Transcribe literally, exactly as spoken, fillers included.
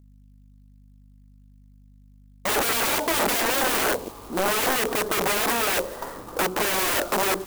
Moje kategorie, ako